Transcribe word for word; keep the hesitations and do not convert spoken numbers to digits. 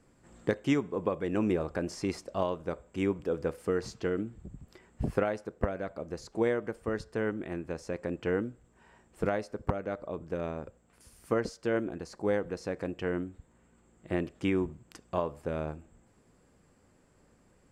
The cube of a binomial consists of the cube of the first term, thrice the product of the square of the first term and the second term, thrice the product of the first term and the square of the second term, and cubed of the